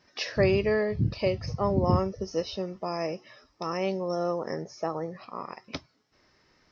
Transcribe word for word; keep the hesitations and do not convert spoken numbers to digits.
Trader takes a long position by buying low and selling high.